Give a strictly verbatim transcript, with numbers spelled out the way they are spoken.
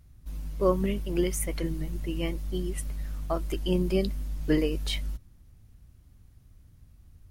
Permanent English settlement began east of the Indian village.